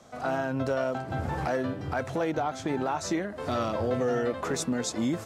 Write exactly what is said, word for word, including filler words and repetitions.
And uh, I, I played actually last year uh, over Christmas Eve.